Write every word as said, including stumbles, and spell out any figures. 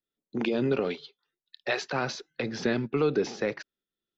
Genroj estas ekzemplo de seksa.